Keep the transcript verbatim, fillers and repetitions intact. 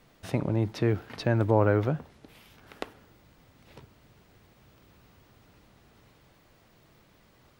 I think we need to turn the board over.